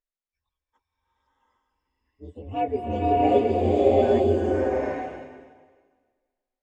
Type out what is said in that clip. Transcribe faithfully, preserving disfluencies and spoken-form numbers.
You can have as many babies as you like.